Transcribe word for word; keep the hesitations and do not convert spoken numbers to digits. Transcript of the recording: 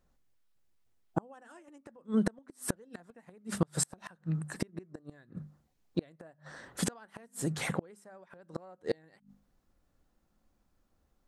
هو أنا آه يعني أنت ب أنت ممكن تستغل على فكرة الحاجات دي في في صالحك كتير جدًا يعني. يعني أنت في طبعًا حاجات س كويسة وحاجات غلط يعني